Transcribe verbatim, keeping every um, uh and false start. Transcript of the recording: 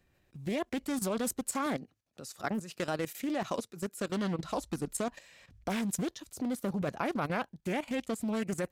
Wer bitte soll das bezahlen? Das fragen sich gerade viele Hausbesitzerinnen und Hausbesitzer. Bayerns Wirtschaftsminister Hubert Aiwanger, der hält das neue Gesetz